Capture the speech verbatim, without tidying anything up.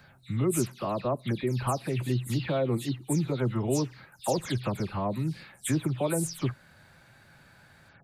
Möbel-Startup, mit dem tatsächlich Michael und ich unsere Büros ausgestattet haben. Wir sind vollends zu